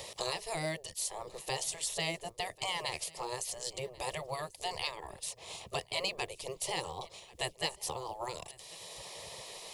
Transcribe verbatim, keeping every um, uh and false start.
I've heard that some professors say that their annex classes do better work than ours, but anybody can tell that that's all right.